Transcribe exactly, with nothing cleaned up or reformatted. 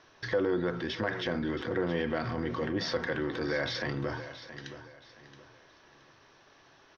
Fészkelődött és megcsendült örömében, amikor visszakerült az erszenybe.